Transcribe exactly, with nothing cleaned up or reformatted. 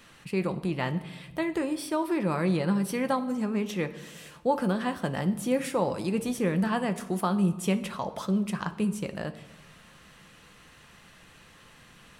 是一种必然。但是对于消费者而言呢，其实到目前为止，我可能还很难接受一个机器人它在厨房里煎炒烹炸，并且呢